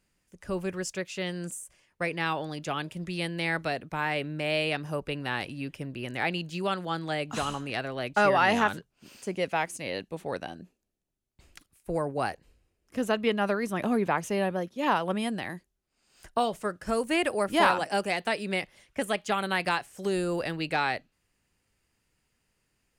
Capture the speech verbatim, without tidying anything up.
the COVID restrictions. Right now, only John can be in there, but by May, I'm hoping that you can be in there. I need you on one leg, John on the other leg. Oh, I have on. to get vaccinated before then. For what? Because that'd be another reason. Like, oh, are you vaccinated? I'd be like, yeah, let me in there. Oh, for COVID or for yeah. like, okay, I thought you meant, because like John and I got flu and we got